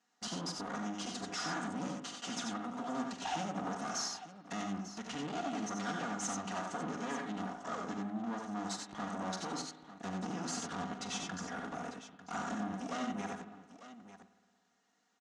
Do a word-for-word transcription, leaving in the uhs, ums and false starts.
teams where, I mean, kids would travel, kids who were going to Canada with us. And the Canadians, I mean, I'm down in Southern California, they're, you know, uh, the northmost part of the West Coast, and they used to the competition because they heard about it. Uh, and in the end, we have